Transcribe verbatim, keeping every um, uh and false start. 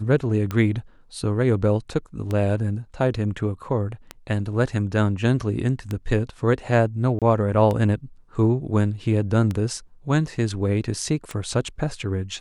readily agreed. So Reubel took the lad and tied him to a cord, and let him down gently into the pit, for it had no water at all in it, who, when he had done this, went his way to seek for such pasturage.